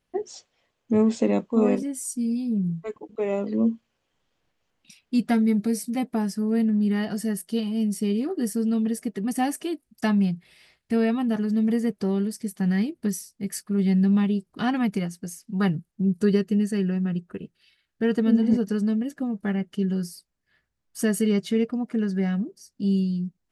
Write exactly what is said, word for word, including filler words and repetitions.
Me gustaría poder Oye, sí. recuperarlo. Y también, pues, de paso, bueno, mira, o sea, es que en serio, de esos nombres que te... ¿Sabes qué? También te voy a mandar los nombres de todos los que están ahí, pues, excluyendo Marie... Ah, no, mentiras, pues, bueno, tú ya tienes ahí lo de Marie Curie. Pero te mando los Ujú. otros nombres como para que los... O sea, sería chévere como que los veamos